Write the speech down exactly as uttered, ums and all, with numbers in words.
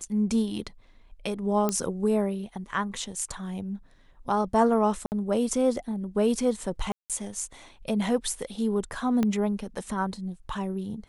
Indeed, it was a weary and anxious time, while Bellerophon waited and waited for Pegasus in hopes that he would come and drink at the fountain of Pirene.